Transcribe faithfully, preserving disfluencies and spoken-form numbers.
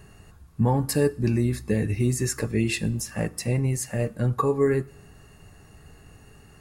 Montet believed that his excavations had Tanis had uncovered